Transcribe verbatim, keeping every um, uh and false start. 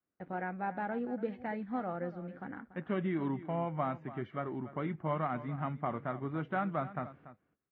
سپارم و برای او بهترین ها را آرزو می کنم. اتحادیه اروپا و سه کشور اروپایی پا را از این هم فراتر گذاشتند و از تص...